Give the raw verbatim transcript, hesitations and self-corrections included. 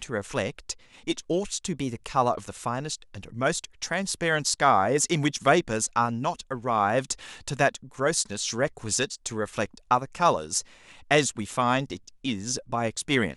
to reflect, it ought to be the colour of the finest and most transparent skies, in which vapours are not arrived to that grossness requisite to reflect other colours, as we find it is by experience.